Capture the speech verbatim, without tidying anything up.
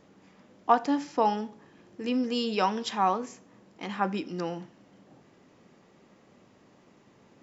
Arthur Fong Lim Yi Yong Charles and Habib Noh